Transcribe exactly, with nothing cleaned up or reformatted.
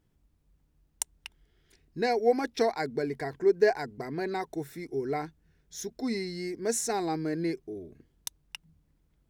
Ne wometsɔ agbeli kaklo de agba me na Kofi o la, sukuyiyi mesea lãme nɛ o.